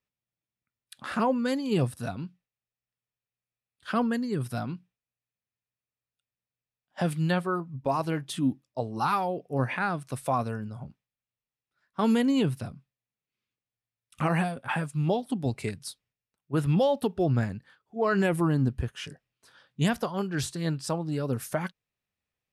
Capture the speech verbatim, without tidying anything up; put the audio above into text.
how many of them, how many of them have never bothered to allow or have the father in the home? How many of them are have, have multiple kids with multiple men who are never in the picture? You have to understand some of the other factors